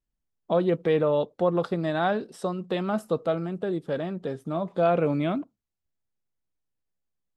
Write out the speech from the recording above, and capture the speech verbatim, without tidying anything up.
Oye, pero por lo general son temas totalmente diferentes, ¿no? Cada reunión.